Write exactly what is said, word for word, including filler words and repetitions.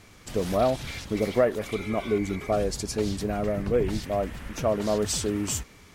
done well. We've got a great record of not losing players to teams in our own league, like Charlie Morris, who's